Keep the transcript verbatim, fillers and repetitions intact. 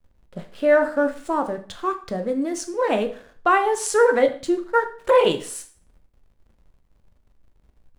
the pair her father talked of in this way by a servant to her face.